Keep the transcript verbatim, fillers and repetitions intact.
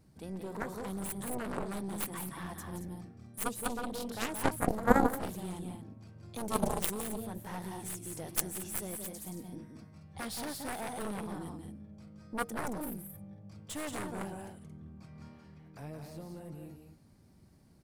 den Geruch eines anderen Landes einatmen, sich von den Straßen von Rom verlieren, in den Museen von Paris wieder zu sich selbst finden. Erschaffe Erinnerungen. Mit uns, Treasure World. I have so many